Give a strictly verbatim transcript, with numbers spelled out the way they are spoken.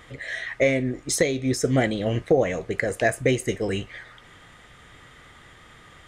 and save you some money on foil, because that's basically